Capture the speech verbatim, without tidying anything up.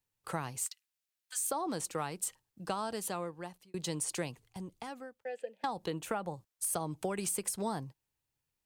Christ. The psalmist writes, God is our refuge and strength, an ever-present help in trouble. Psalm forty-six one.